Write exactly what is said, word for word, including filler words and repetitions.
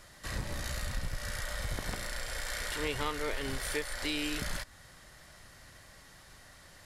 three hundred fifty